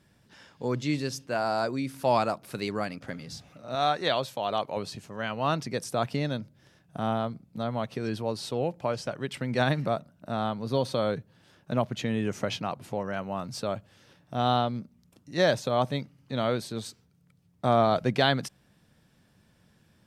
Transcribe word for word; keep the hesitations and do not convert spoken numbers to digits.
Or did you just, uh, were you fired up for the reigning premiers? Uh, yeah, I was fired up, obviously, for round one to get stuck in. And um, no, my Achilles was sore post that Richmond game, but um, was also an opportunity to freshen up before round one. So, um, yeah, so I think, you know, it's just uh, the game. It's